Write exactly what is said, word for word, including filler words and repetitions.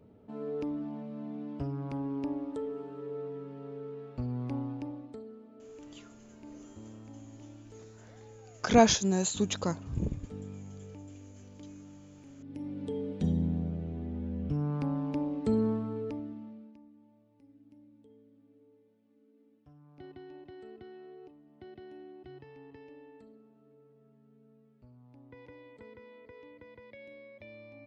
Крашеная сучка.